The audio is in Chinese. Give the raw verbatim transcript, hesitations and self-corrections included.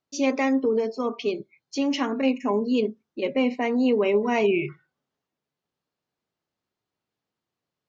一些单独的作品经常被重印，也被翻译为外语。